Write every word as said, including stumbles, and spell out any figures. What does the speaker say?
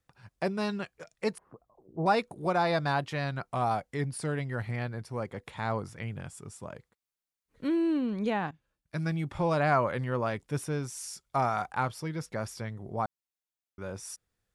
And then it's like what I imagine uh, inserting your hand into like a cow's anus is like. Mm, yeah. And then you pull it out and you're like, this is uh, absolutely disgusting. Why this?